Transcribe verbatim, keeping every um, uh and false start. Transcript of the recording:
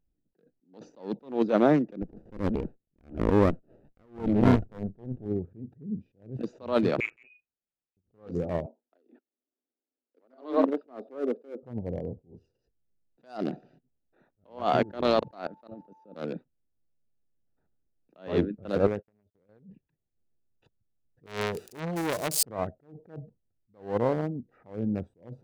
بُص وطنه زمان كانت أستراليا، يعني هو أول ناس كنتم في في شمال أستراليا. أستراليا آه. أيوه. كنغر نسمع شوية بس هي كنغر على طول. فعلًا. هو معروفة كنغر يعني. فعلًا في أستراليا. طيب طيب أنت لا هاسألك أنا سؤال، آآ إيه هو أسرع كوكب دورانًا حوالين نفسه؟